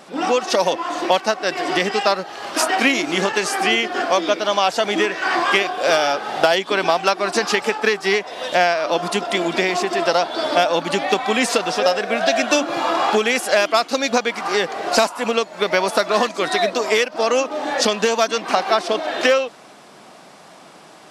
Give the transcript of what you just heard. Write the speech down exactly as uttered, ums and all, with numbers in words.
সহ অর্থাৎ যেহেতু তার স্ত্রী নিহতের স্ত্রী অজ্ঞাতনামা আসামিদেরকে দায়ী করে মামলা করেছেন, সেক্ষেত্রে যে অভিযোগটি উঠে এসেছে যারা অভিযুক্ত পুলিশ সদস্য তাদের বিরুদ্ধে কিন্তু পুলিশ প্রাথমিকভাবে শাস্তিমূলক ব্যবস্থা গ্রহণ করছে, কিন্তু এরপরও সন্দেহভাজন থাকা সত্ত্বেও